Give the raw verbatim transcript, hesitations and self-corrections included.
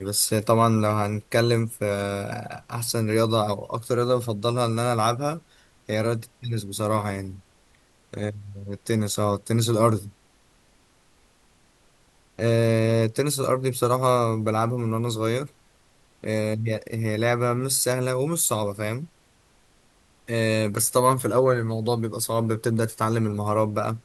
بس طبعا لو هنتكلم في احسن رياضة او اكتر رياضة بفضلها ان انا العبها، هي رياضة التنس بصراحة يعني. آه، التنس اه التنس الارضي. آه، التنس الارضي بصراحة بلعبها من وانا صغير. آه، هي هي لعبة مش سهلة ومش صعبة، فاهم؟ آه، بس طبعا في الاول الموضوع بيبقى صعب، بتبدأ تتعلم المهارات بقى.